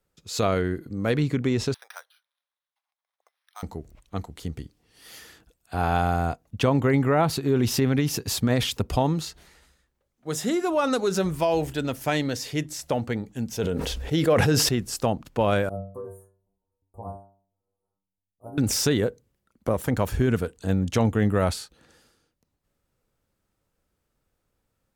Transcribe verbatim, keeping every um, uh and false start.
So maybe he could be assistant coach. Uncle, Uncle Kempy. Uh, John Greengrass, early seventies, smashed the Poms. Was he the one that was involved in the famous head stomping incident? He got his head stomped by... Uh, I didn't see it, but I think I've heard of it. And John Greengrass...